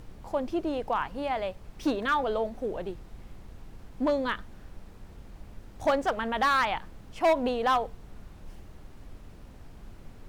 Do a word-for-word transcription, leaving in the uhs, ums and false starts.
คนที่ดีกว่าเฮียเลยผีเน่ากับโลงผัวดิมึงอะพ้นจากมันมาได้อะโชคดีแล้ว